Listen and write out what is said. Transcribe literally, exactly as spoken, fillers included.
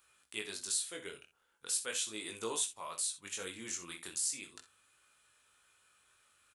it is disfigured, especially in those parts which are usually concealed.